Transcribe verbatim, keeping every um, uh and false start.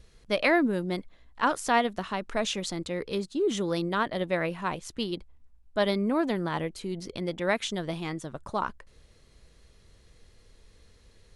The air movement outside of the high-pressure center is usually not at a very high speed, but in northern latitudes in the direction of the hands of a clock.